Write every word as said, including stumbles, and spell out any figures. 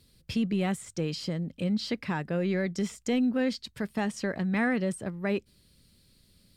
P B S station in Chicago. You're a distinguished professor emeritus of right